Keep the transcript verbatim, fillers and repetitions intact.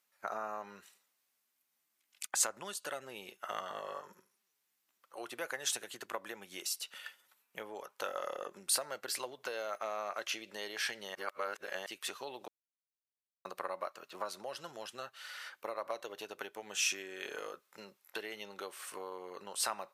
С одной стороны, у тебя, конечно, какие-то проблемы есть. Вот. Самое пресловутое очевидное решение идти к психологу надо прорабатывать. Возможно, можно прорабатывать это при помощи тренингов, ну, само